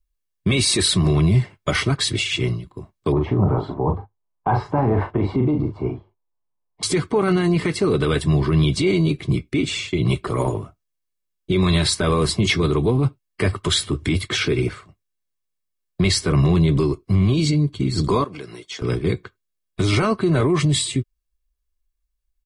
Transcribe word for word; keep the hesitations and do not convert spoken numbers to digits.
Миссис Муни пошла к священнику, получила развод, оставив при себе детей. С тех пор она не хотела давать мужу ни денег, ни пищи, ни крова. Ему не оставалось ничего другого, как поступить к шерифу. Мистер Муни был низенький, сгорбленный человек с жалкой наружностью.